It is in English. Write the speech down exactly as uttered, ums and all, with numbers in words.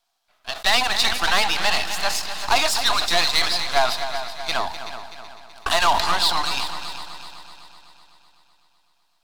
And banging a chick for ninety minutes, that's, I guess if you're with Jenna Jameson, you have, you know, I know personally,